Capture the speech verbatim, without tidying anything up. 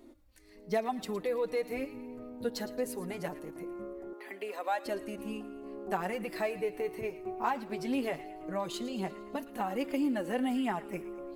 जब हम छोटे होते थे तो छत पे सोने जाते थे, ठंडी हवा चलती थी, तारे दिखाई देते थे। आज बिजली है, रोशनी है, पर तारे कहीं नजर नहीं आते।